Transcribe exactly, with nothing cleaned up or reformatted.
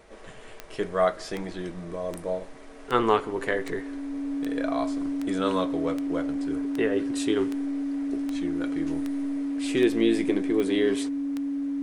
Kid Rock sings you ball. Unlockable character. Yeah, awesome. He's an unlockable we- weapon too. Yeah, you can shoot him. Shoot him at people. Shoot his music into people's ears.